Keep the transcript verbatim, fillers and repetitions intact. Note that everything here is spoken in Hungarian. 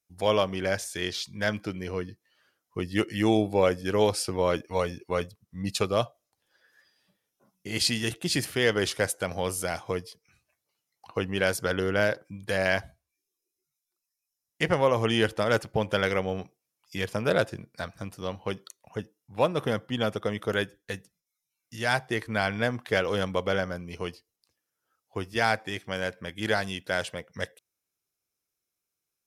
valami lesz, és nem tudni, hogy, hogy jó vagy rossz, vagy, vagy, vagy micsoda. És így egy kicsit félve is kezdtem hozzá, hogy, hogy mi lesz belőle, de éppen valahol írtam, lehet, hogy pont Telegramon írtam, de lehet, hogy nem, nem tudom, hogy, hogy vannak olyan pillanatok, amikor egy, egy játéknál nem kell olyanba belemenni, hogy, hogy játékmenet, meg irányítás, meg, meg